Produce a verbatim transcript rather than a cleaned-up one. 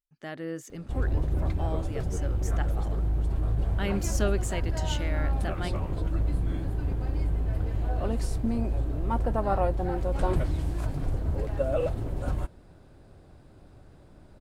that is important for all the episodes that follow. I am so excited to share that my... Oliko matkatavaroita, niin tota... Täällä.